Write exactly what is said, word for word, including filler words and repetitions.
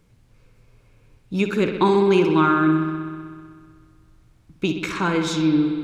you could only learn because you